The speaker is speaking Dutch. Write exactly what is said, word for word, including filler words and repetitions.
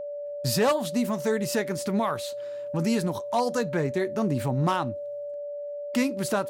Zelfs die van thirty seconds to Mars, want die is nog altijd beter dan die van Maan. Kink bestaat